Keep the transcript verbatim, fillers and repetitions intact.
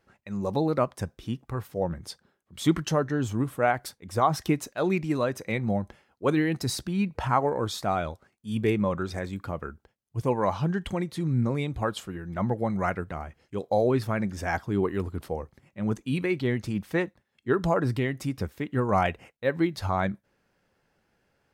and level it up to peak performance. From superchargers, roof racks, exhaust kits, L E D lights, and more, whether you're into speed, power, or style, eBay Motors has you covered. With over one hundred twenty-two million parts for your number one ride or die, you'll always find exactly what you're looking for. And with eBay Guaranteed Fit, your part is guaranteed to fit your ride every time.